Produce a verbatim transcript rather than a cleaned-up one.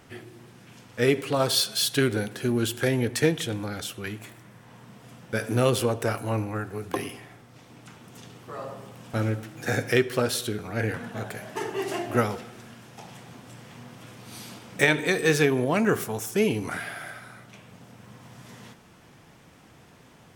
A-plus student who was paying attention last week that knows what that one word would be? Grow. A-plus student right here. Okay. Grow. And it is a wonderful theme.